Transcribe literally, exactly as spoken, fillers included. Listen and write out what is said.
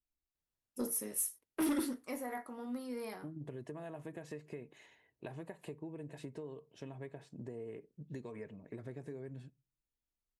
Entonces, esa era como mi idea. Mm, Pero el tema de las becas es que las becas que cubren casi todo son las becas de, de gobierno. Y las becas de gobierno